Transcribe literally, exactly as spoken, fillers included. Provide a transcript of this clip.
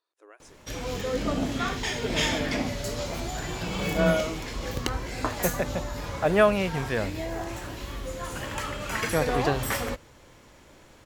thoracic. 안녕히 김수현. 의자.